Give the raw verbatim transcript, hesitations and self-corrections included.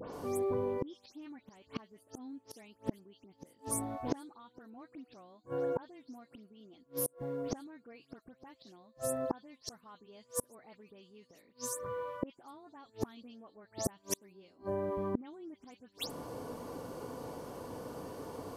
Each camera type has its own strengths and weaknesses. Some offer more control, others more convenience. Some are great for professionals, others for hobbyists or everyday users. It's all about finding what works best for you. Knowing the type of